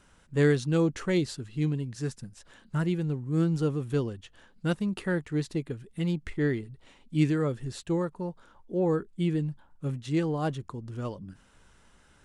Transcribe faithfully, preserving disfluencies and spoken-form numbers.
There is no trace of human existence, not even the ruins of a village, nothing characteristic of any period, either of historical or even of geological development.